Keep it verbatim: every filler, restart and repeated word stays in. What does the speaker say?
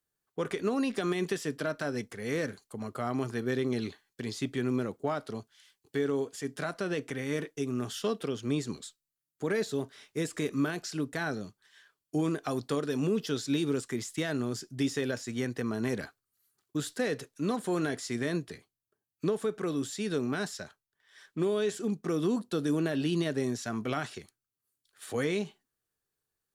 Porque no únicamente se trata de creer, como acabamos de ver en el principio número cuatro, pero se trata de creer en nosotros mismos. Por eso es que Max Lucado, un autor de muchos libros cristianos, dice de la siguiente manera: usted no fue un accidente, no fue producido en masa, no es un producto de una línea de ensamblaje. Fue,